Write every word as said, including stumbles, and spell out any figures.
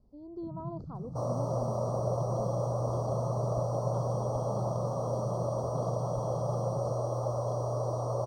นี่ดีมากเลยค่ะลูกค้า